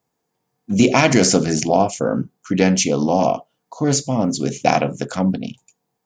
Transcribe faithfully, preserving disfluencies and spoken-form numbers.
The address of his law firm, Prudentia Law, corresponds with that of the company.